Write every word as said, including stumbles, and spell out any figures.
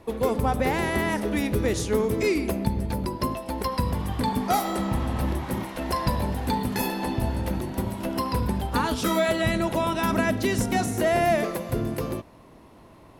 O corpo aberto e fechou. Ih! Oh! Ajoelhei no conga pra te esquecer.